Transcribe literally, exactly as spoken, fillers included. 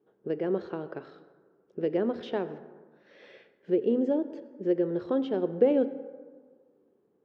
וגם אחר כך, וגם עכשיו. ועם זאת, זה גם נכון שהרבה יותר